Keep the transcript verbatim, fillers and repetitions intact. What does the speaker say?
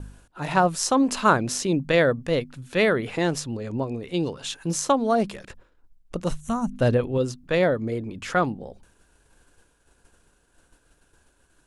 I have sometimes seen bear baked very handsomely among the English, and some like it, but the thought that it was bear made me tremble.